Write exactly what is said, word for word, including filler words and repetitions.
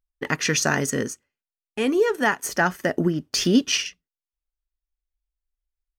exercises, any of that stuff that we teach